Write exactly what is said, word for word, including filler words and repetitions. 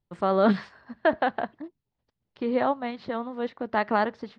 Tô falando que realmente eu não vou escutar. Claro que se